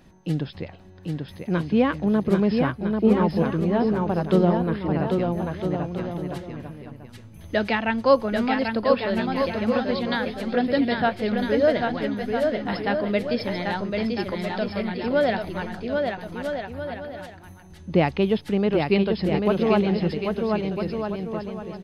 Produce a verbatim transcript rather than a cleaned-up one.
industrial. Industrial. Nacía una promesa, una, una oportunidad una para toda una generación. Una generación. Lo que arrancó con un modesto curso de iniciación profesional, pronto empezó a hacer un ruido de hasta convertirse en el auténtico motor formativo de la formativo de la formativo de la de aquellos primeros ciento ochenta y cuatro valientes.